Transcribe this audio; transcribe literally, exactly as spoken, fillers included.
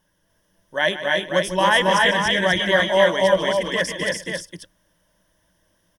Right? Right? What's live is going to be right there always. Look at this. It's